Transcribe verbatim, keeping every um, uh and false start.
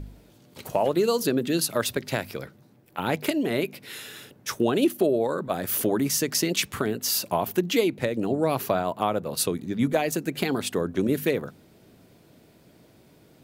The quality of those images are spectacular. I can make twenty-four by forty-six inch prints off the JPEG, no RAW file, out of those. So you guys at the camera store, do me a favor.